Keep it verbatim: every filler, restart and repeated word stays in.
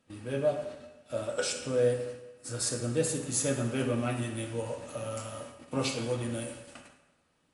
beba, što je za sedamdeset sedam beba manje nego prošle godine